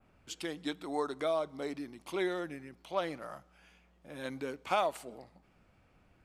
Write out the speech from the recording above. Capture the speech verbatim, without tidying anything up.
Just can't get the Word of God made any clearer and any plainer and uh, powerful